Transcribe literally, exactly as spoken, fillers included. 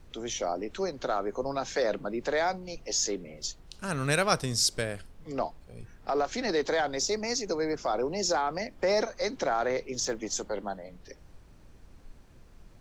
artificiali, tu entravi con una ferma di tre anni e sei mesi. Ah, non eravate in S P E? No. Okay. Alla fine dei tre anni e sei mesi dovevi fare un esame per entrare in servizio permanente.